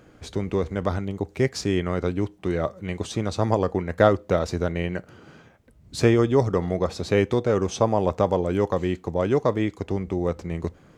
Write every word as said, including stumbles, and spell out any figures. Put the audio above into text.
Se tuntuu, että ne vähän niin kuin keksii noita juttuja niin kuin siinä samalla, kun ne käyttää sitä, niin se ei ole johdonmukaista. Se ei toteudu samalla tavalla joka viikko, vaan joka viikko tuntuu, että niin kuin